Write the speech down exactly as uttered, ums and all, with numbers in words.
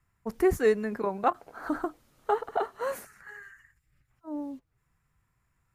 버틸 수 있는 그건가? 어.